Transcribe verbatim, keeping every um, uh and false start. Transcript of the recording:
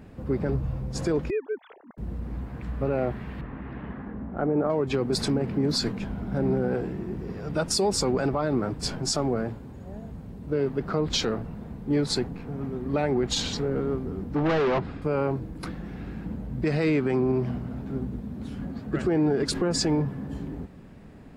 we can still keep it. But uh, I mean, our job is to make music, and uh, that's also environment in some way. The the culture, music, language, uh, the way of uh, behaving, between expressing